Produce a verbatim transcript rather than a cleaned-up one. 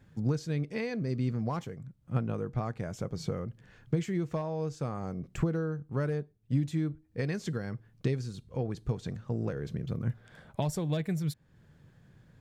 listening and maybe even watching another podcast episode. Make sure you follow us on Twitter, Reddit, YouTube, and Instagram. Davis is always posting hilarious memes on there. Also, like and subscribe.